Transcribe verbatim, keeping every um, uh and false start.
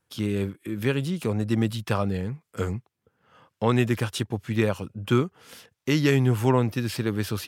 qui est véridique. On est des Méditerranéens, un. On est des quartiers populaires, deux. Et il y a une volonté de s'élever socialement.